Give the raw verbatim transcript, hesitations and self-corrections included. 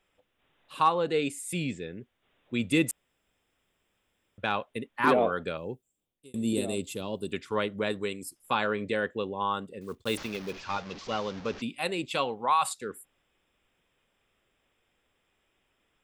holiday season. We did about an hour yeah. ago in the yeah. N H L, the Detroit Red Wings firing Derek Lalonde and replacing him with Todd McClellan. But the N H L roster